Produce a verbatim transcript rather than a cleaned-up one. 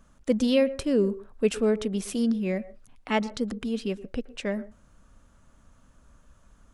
The deer, too, which were to be seen here, added to the beauty of the picture.